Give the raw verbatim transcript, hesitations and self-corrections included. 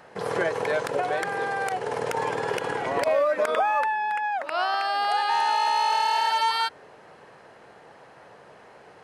Stress their momentum. Oh, no.